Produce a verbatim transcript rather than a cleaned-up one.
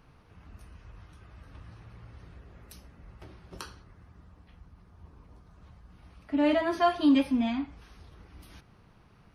黒色の商品ですね。